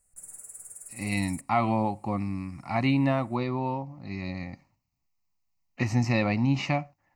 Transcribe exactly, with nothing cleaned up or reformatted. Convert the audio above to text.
Eh, hago con harina, huevo, eh, esencia de vainilla